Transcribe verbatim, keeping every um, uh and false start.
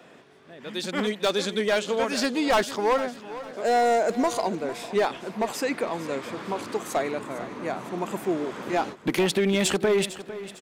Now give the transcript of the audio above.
Nee, dat is het nu, dat is het nu juist geworden. Dat is het nu juist geworden. Uh, het mag anders, ja. Het mag zeker anders. Het mag toch veiliger, ja, voor mijn gevoel, ja. De ChristenUnie en S G P is